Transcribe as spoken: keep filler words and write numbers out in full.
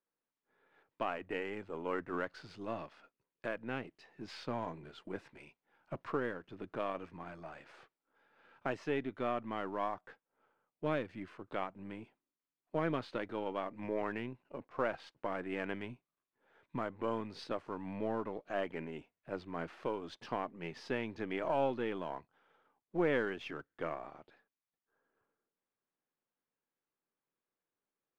By day the Lord directs his love. At night his song is with me, a prayer to the God of my life. I say to God, my rock, why have you forgotten me? Why must I go about mourning, oppressed by the enemy? My bones suffer mortal agony as my foes taunt me, saying to me all day long, where is your God?